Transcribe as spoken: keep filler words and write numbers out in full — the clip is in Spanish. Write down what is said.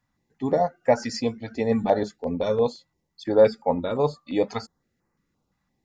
Prefectura casi siempre tienen varios condados, ciudades-condados y otras.